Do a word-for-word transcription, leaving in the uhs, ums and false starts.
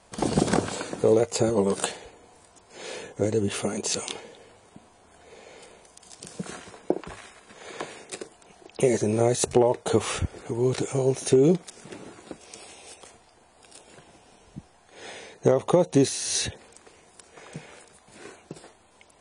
So let's have a look. Where do we find some? Here's a nice block of wood also. Now of course this